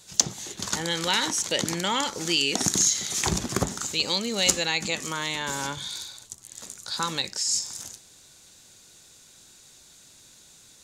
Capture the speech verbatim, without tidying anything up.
And then last but not least, the only way that I get my uh, comics